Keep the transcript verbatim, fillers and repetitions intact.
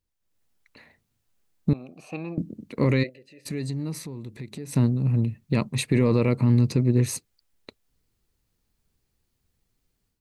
Hmm, senin oraya geçiş sürecin nasıl oldu peki? Sen hani yapmış biri olarak anlatabilirsin.